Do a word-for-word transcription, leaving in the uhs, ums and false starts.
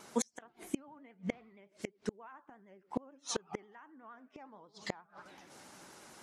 dimostrazione venne effettuata nel corso dell'anno anche a Mosca.